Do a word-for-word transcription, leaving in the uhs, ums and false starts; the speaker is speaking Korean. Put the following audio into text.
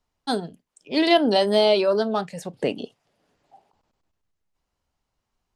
일 년 내내 여름만 계속되기.